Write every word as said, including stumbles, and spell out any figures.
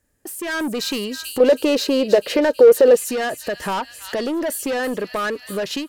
अस्यां दिशि पुलकेशी दक्षिणकोसलस्य तथा कलिङ्गस्य नृपान् वशी